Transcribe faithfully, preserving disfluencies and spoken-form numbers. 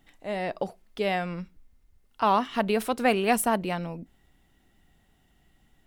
Eh, och eh, ja, hade jag fått välja så hade jag nog